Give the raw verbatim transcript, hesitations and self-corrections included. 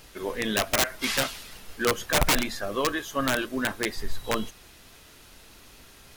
En la práctica, los catalizadores son algunas veces